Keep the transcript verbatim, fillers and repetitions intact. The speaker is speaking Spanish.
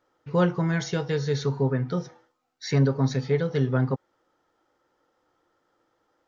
Se dedicó al comercio desde su juventud, siendo consejero del Banco Popular.